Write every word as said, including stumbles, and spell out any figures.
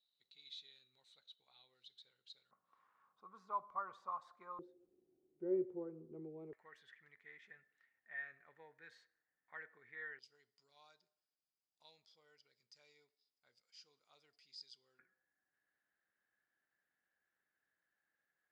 vacation, more flexible hours, et cetera, et cetera. So this is all part of soft skills. Very important. Number one, of course, is communication. And although this article here is very broad, all employers, but I can tell you, I've showed other pieces where